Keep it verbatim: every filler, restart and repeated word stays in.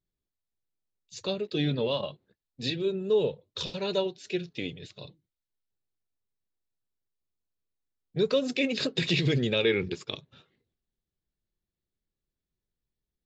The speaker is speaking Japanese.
浸かるというのは、自分の体をつけるっていう意味ですか？ぬか漬けになった気分になれるんですか？